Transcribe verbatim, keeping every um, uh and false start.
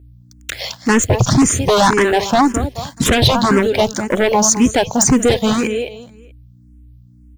L'inspectrice Léa Hannaford, chargée de l'enquête, renonce vite à considérer